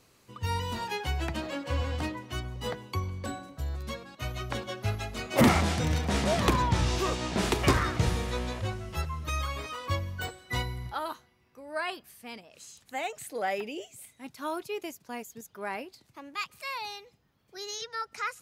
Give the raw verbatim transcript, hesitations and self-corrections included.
Oh, great finish. Thanks, ladies. I told you this place was great. Come back soon. We need more customers.